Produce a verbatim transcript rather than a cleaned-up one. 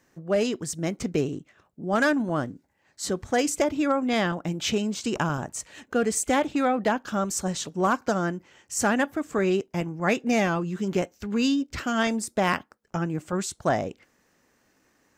the way it was meant to be, one-on-one. So play Stat Hero now and change the odds. Go to stathero.com slash locked on, sign up for free, and right now you can get three times back on your first play.